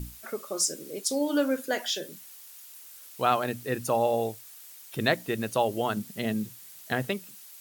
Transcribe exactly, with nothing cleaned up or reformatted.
microcosm. It's all a reflection. Wow. And it, it's all connected and it's all one. And, and I think